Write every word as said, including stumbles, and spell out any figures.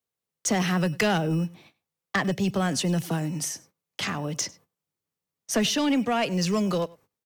to have a go at the people answering the phones. Coward. So Sean in Brighton has rung up